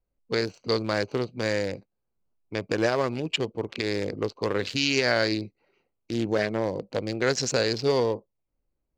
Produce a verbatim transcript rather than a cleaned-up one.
pues, los maestros me me peleaban mucho porque los corregía y y bueno, también gracias a eso